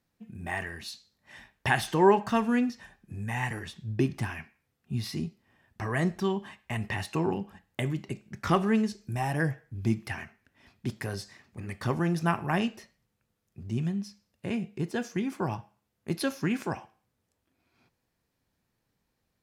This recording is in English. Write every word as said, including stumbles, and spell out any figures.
matters. Pastoral coverings matters big time. You see, parental and pastoral, every coverings matter big time. Because when the covering's not right, demons, hey, it's a free-for-all. It's a free-for-all.